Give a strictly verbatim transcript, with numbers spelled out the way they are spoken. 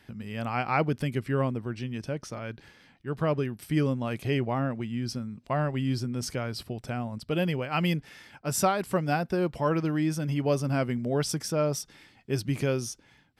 to me. And I, I would think if you're on the Virginia Tech side, you're probably feeling like, hey, why aren't we using why aren't we using this guy's full talents? But anyway, I mean, aside from that, though, part of the reason he wasn't having more success is because